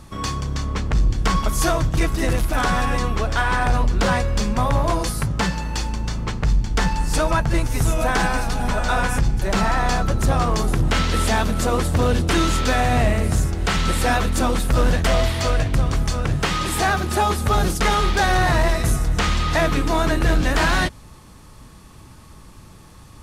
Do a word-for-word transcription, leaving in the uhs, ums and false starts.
I'm so gifted at finding what I don't like the most. So I think it's time for us to have a toast. Let's have a toast for the douchebags. Let's have a toast for the Let's have a toast for the scumbags. Every one of them that I